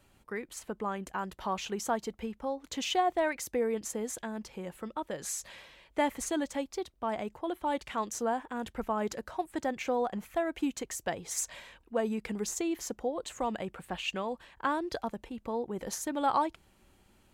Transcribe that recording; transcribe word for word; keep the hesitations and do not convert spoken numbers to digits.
Groups for blind and partially sighted people to share their experiences and hear from others. They're facilitated by a qualified counsellor and provide a confidential and therapeutic space where you can receive support from a professional and other people with a similar eye